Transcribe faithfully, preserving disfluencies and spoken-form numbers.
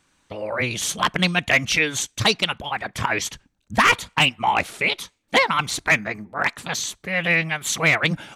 Dory slapping him at dentures, taking a bite of toast. That ain't my fit. Then I'm spending breakfast spitting and swearing